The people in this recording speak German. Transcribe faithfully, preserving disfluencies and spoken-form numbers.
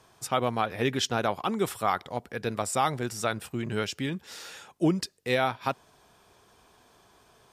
halber mal Helge Schneider auch angefragt, ob er denn was sagen will zu seinen frühen Hörspielen. Und er hat